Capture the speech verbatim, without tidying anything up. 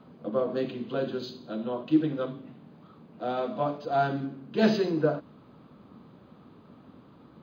about making pledges and not keeping them. Uh, but I'm guessing that